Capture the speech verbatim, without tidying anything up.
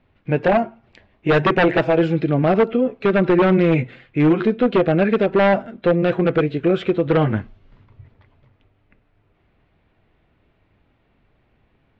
Μετά οι αντίπαλοι καθαρίζουν την ομάδα του και όταν τελειώνει η ούλτη του και επανέρχεται, απλά τον έχουν περικυκλώσει και τον τρώνε.